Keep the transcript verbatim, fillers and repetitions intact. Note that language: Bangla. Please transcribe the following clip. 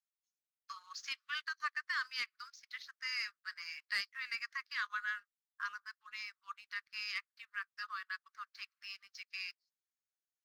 তো সিট বেল্টটা থাকাতে আমি একদম সিটের সাথে মানে টাইট হয়ে লেগে থাকি। আমার আর আলাদা করে বডিটাকে অ্যাক্টিভ রাখতে হয় না, কোথাও ঠেক দিয়ে নিজেকে